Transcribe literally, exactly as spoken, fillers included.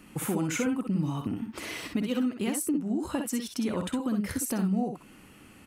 Schönen guten Morgen. Mit ihrem ersten Buch hat sich die Autorin Christa Moog